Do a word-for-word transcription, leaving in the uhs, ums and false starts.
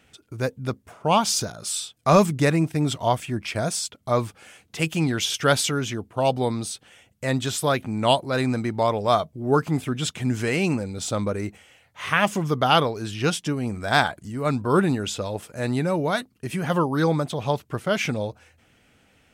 that the process of getting things off your chest, of taking your stressors, your problems, and just like not letting them be bottled up, working through just conveying them to somebody, half of the battle is just doing that. You unburden yourself. And you know what? If you have a real mental health professional,